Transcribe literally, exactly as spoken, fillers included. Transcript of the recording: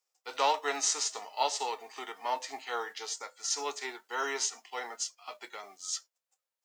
The Dahlgren system also included mounting carriages that facilitated various employments of the guns.